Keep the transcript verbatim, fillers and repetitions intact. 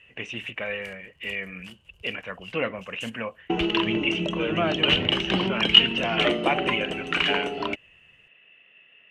específica de, eh, en nuestra cultura, como por ejemplo el veinticinco de mayo, que es una fecha patria de nuestra